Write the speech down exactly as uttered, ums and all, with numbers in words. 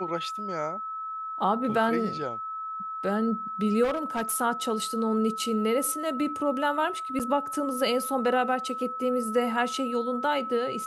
uğraştım ya. Abi Kafayı ben yiyeceğim. ben biliyorum kaç saat çalıştın onun için. Neresine bir problem varmış ki biz baktığımızda en son beraber çek ettiğimizde her şey yolundaydı.